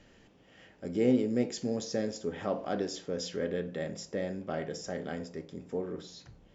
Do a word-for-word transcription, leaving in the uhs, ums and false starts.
Again, it makes more sense to help others first rather than stand by the sidelines taking photos.